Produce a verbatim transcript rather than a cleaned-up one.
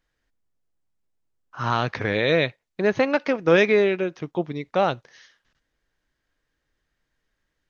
아, 그래. 근데 생각해, 너 얘기를 듣고 보니까